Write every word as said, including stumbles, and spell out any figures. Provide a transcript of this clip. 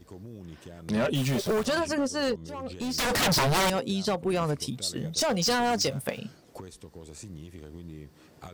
你要依据什么？我觉得这个是让医生看起来要依照不一样的体质，像你现在要减肥。